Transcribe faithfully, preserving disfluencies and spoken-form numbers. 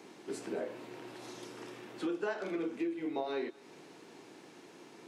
this today. So with that, I'm going to give you my